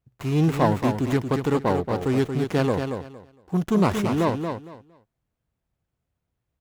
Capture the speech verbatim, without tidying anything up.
तीन फावटी तुजें पत्र पावोवपाचो यत्न केलो, पूण तूं नाशिल्लो.